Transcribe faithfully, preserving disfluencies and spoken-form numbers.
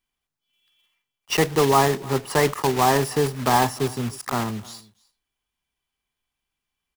Check the website for viruses, biases, and scams.